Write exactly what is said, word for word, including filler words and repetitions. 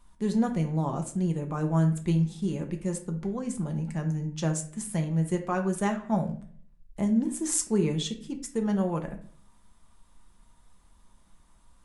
There's nothing lost neither by one's being here, because the boy's money comes in just the same as if I was at home, and Missus Squeers, she keeps them in order.